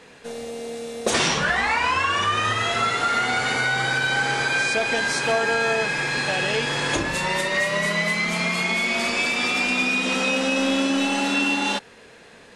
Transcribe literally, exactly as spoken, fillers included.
Second starter at eight.